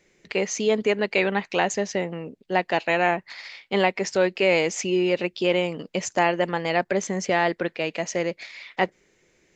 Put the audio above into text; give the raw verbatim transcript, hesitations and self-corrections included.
Que sí entiendo que hay unas clases en la carrera en la que estoy que sí requieren estar de manera presencial porque hay que hacer